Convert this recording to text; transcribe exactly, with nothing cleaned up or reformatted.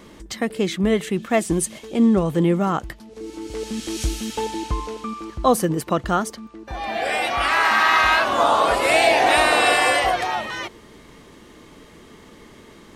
Turkish military presence in northern Iraq. Also in this podcast,